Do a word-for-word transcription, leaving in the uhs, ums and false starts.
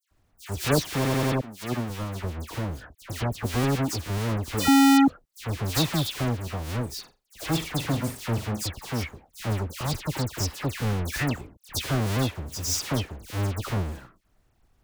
With what's going on and waiting around doesn't change. Adaptability is more important. When conditions change without notice, quick strategic thinking is crucial. And with obstacles consistently impending, determination is essential in overcoming them.